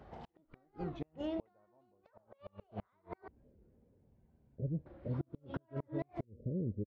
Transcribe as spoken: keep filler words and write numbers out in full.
این جنس